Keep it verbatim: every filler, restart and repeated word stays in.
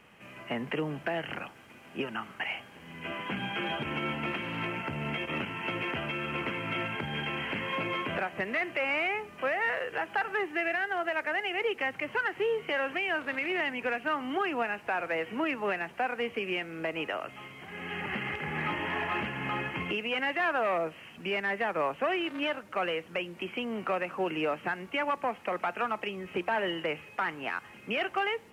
entre un perro y un hombre. Trascendente, ¿eh? Pues las tardes de verano de la cadena ibérica, es que son así, si a los míos de mi vida y de mi corazón, muy buenas tardes, muy buenas tardes y bienvenidos. Y bien hallados, bien hallados. Hoy miércoles veinticinco de julio, Santiago Apóstol, patrono principal de España. Miércoles